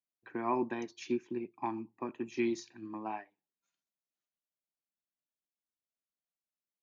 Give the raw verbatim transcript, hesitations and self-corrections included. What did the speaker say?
Creole based chiefly on Portuguese and Malay.